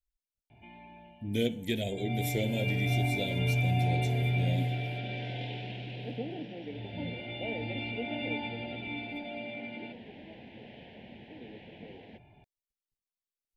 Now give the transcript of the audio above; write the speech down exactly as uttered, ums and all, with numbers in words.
Ne, genau, irgendeine Firma, die dich sozusagen sponsert. Ja.